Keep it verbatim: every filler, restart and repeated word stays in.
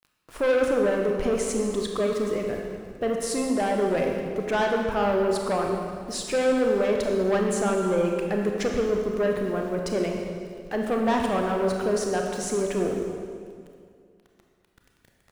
For a little way the pace seemed as great as ever, but it soon died away. The driving power was gone. The strain and weight on the one sound leg and the tripping of the broken one were telling, and from that on I was close enough to see it all.